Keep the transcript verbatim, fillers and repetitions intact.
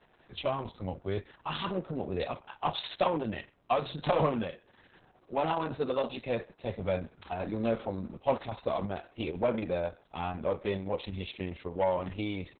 The charms come up with. I haven't come up with it. I've, I've stolen it. I've stolen it. When I went to the Logitech event, uh, you'll know from the podcast that I met Peter Webby there, and I've been watching his streams for a while, and he's